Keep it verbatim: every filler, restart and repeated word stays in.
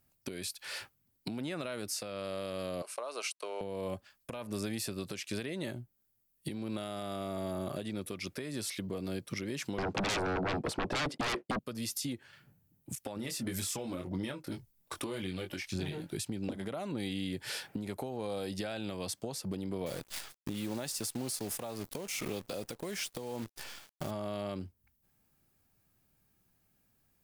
То есть мне нравится фраза, что правда зависит от точки зрения, и мы на один и тот же тезис, либо на эту же вещь можем посмотреть и, и подвести вполне себе весомые аргументы к той или иной точке зрения. Mm-hmm. То есть мир многогранный, и никакого идеального способа не бывает. И у Насти смысл фразы тот, такой, что э,